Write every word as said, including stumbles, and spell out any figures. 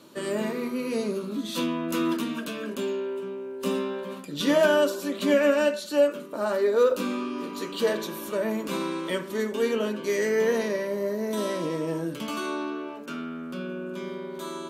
Just to catch the fire, to catch a flame and freewheel again.